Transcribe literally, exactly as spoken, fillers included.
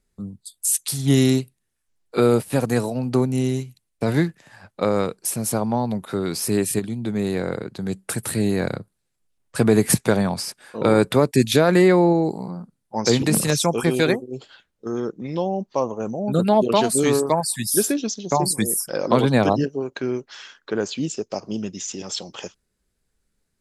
skier, euh, faire des randonnées. T'as vu? Euh, sincèrement, donc euh, c'est c'est l'une de mes euh, de mes très très euh, très belles expériences. Euh, Euh, toi, t'es déjà allé au En T'as une Suisse, destination préférée? euh, euh, non, pas vraiment. Je Non, peux non, dire, pas je en Suisse, veux. pas en Je sais, Suisse, je sais, je pas sais, en mais Suisse. euh, En alors je peux général. dire euh, que que la Suisse est parmi mes destinations préférées.